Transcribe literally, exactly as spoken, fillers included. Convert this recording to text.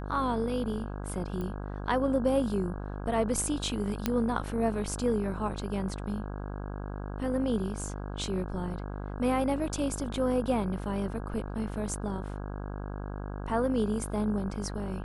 "Ah, lady," said he, "I will obey you, but I beseech you that you will not forever steel your heart against me." "Palamedes," she replied, "may I never taste of joy again if I ever quit my first love." Palamedes then went his way.